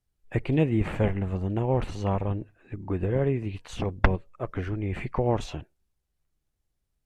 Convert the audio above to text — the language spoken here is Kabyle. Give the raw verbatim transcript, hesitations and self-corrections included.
Akken ad yeffer lebḍen-a ur t-ẓerren deg udrar ideg d-tṣubbeḍ, aqjun yif-ik ɣur-sen.